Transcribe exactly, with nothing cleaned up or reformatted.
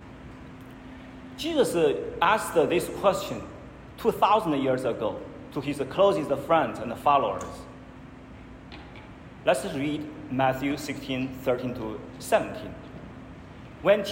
Jesus asked this question two thousand years ago to his closest friends and followers. Let's read Matthew sixteen, thirteen to seventeen. When